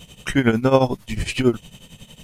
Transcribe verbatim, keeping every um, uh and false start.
inclut le nord du Fiole.